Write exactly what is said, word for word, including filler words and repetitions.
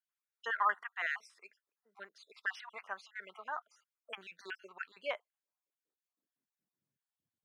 that aren't the best, especially when it comes to your mental health, and you deal with what you get.